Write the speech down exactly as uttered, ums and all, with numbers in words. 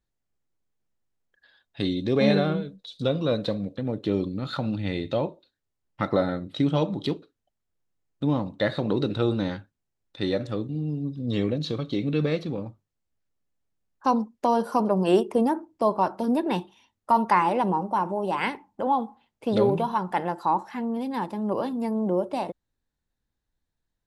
Thì đứa bé đó Ừ. lớn lên trong một cái môi trường nó không hề tốt, hoặc là thiếu thốn một chút, đúng không, cả không đủ tình thương nè, thì ảnh hưởng nhiều đến sự phát triển của đứa bé chứ bộ. Không, tôi không đồng ý. Thứ nhất, tôi gọi tôi nhất này, con cái là món quà vô giá, đúng không? Thì dù cho Đúng. hoàn cảnh là khó khăn như thế nào chăng nữa, nhưng đứa trẻ